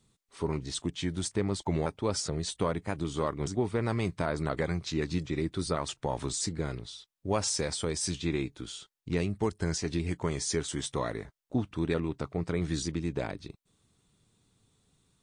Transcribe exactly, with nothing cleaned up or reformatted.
Foram discutidos temas como a atuação histórica dos órgãos governamentais na garantia de direitos aos povos ciganos, o acesso a esses direitos, e a importância de reconhecer sua história, cultura e a luta contra a invisibilidade.